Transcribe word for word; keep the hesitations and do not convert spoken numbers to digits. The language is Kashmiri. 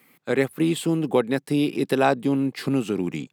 ریفری سُنٛد گۄڈٕنیتھٕے اطلاع دِیُن چھُنہٕ ضروٗری۔